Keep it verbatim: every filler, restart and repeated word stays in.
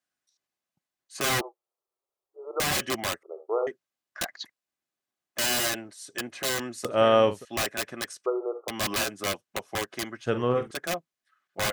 So, you know, I do marketing, right? Correct. And in terms of, like, I can explain it from a lens of before Cambridge Analytica or